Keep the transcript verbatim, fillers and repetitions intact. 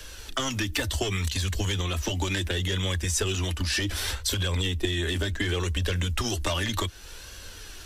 Un des quatre hommes qui se trouvaient dans la fourgonnette a également été sérieusement touché. Ce dernier a été évacué vers l'hôpital de Tours par hélicoptère.